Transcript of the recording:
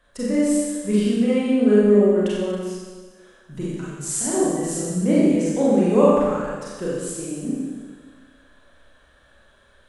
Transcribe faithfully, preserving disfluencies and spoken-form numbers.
To this, the humane liberal retorts, "The unsettledness of many is only your product, Philistine."